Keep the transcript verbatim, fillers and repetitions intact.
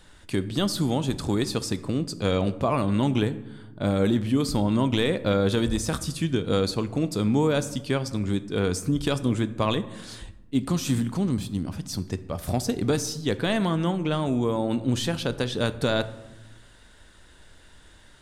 Que bien souvent, j'ai trouvé sur ces comptes, euh, on parle en anglais. Euh, les bios sont en anglais. Euh, j'avais des certitudes euh, sur le compte Moa Stickers, donc je vais te, euh, Sneakers, dont je vais te parler. Et quand j'ai vu le compte, je me suis dit, mais en fait, ils sont peut-être pas français. Et bah si, il y a quand même un angle hein, où euh, on, on cherche à, à, à